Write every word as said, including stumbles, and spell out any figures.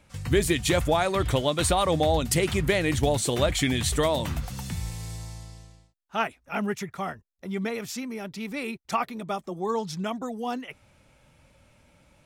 Visit Jeff Weiler Columbus Auto Mall and take advantage while selection is strong. Hi, I'm Richard Karn, and you may have seen me on T V talking about the world's number one...